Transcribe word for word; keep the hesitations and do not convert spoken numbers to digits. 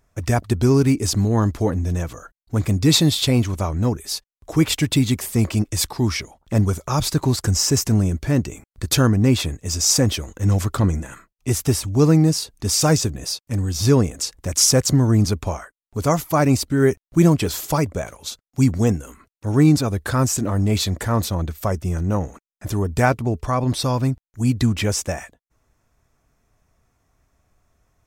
Adaptability is more important than ever. When conditions change without notice, quick strategic thinking is crucial. And with obstacles consistently impending, determination is essential in overcoming them. It's this willingness, decisiveness, and resilience that sets Marines apart. With our fighting spirit, we don't just fight battles, we win them. Marines are the constant our nation counts on to fight the unknown. And through adaptable problem solving, we do just that.